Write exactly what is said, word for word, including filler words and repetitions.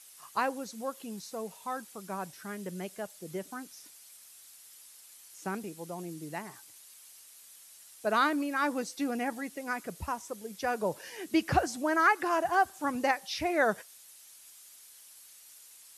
I was working so hard for God trying to make up the difference. Some people don't even do that. But I mean, I was doing everything I could possibly juggle. Because when I got up from that chair,